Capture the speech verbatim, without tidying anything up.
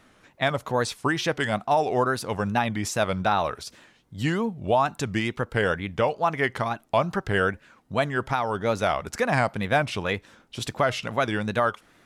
And of course, free shipping on all orders over ninety-seven dollars. You want to be prepared. You don't want to get caught unprepared when your power goes out. It's going to happen eventually. It's just a question of whether you're in the dark